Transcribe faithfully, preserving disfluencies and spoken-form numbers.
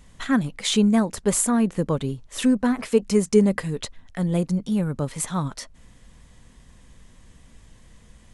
Panic, she knelt beside the body, threw back Victor's dinner coat, and laid an ear above his heart.